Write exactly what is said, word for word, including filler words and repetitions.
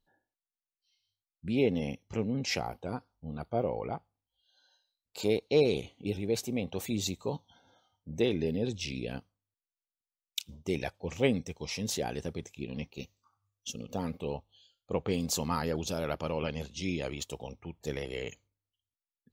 viene pronunciata una parola che è il rivestimento fisico dell'energia della corrente coscienziale Tapet Kiron. Che sono tanto propenso mai a usare la parola energia, visto con tutte le